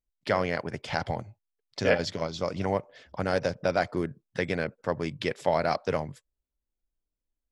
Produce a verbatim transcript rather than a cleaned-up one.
going out with a cap on to yeah. those guys. Like, you know what? I know that they're that good. They're going to probably get fired up that I'm